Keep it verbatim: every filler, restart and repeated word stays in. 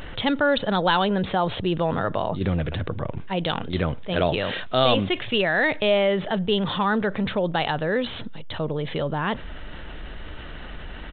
tempers and allowing themselves to be vulnerable. You don't have a temper problem. I don't. You don't Thank at all. you. Um, Basic fear is of being harmed or controlled by others. I totally feel that.